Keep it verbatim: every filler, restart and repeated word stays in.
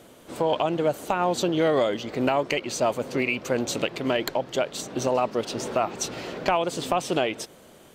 For under a thousand euros, you can now get yourself a three D printer that can make objects as elaborate as that. Carl, this is fascinating.